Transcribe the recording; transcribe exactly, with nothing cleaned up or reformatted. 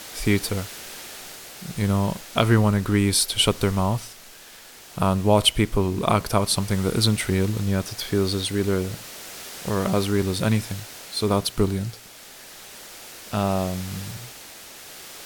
theater. You know, everyone agrees to shut their mouth and watch people act out something that isn't real, and yet it feels as real or, or as real as anything. So that's brilliant. Um,